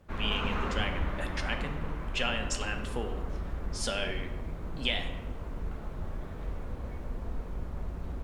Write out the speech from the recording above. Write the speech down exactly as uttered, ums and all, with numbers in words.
being in the Dragon, uh, Dragon? Giants Land four. So, yeah.